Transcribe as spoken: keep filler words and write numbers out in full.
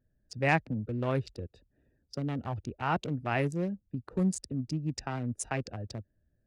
Werken beleuchtet, sondern auch die Art und Weise, wie Kunst im digitalen Zeitalter